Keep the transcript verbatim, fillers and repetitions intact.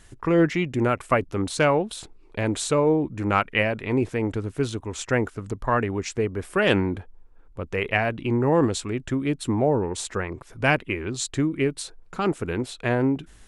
Clergy do not fight themselves, and so do not add anything to the physical strength of the party which they befriend, but they add enormously to its moral strength, that is, to its confidence and